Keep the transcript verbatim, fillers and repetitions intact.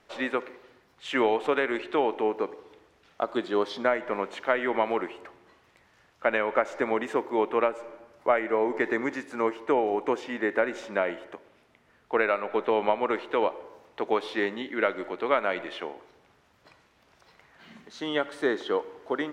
退け、主を恐れる人を尊び、悪事をしないとの誓いを守る人、金を貸しても利息を取らず、賄賂を受けて無実の人を陥れたりしない人、これらのことを守る人は、常しえに揺らぐことがないでしょう。新約聖書コリン